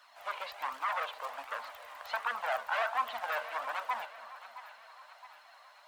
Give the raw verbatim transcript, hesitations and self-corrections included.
de gestión de obras públicas se pondrán a la consideración de la Comisión.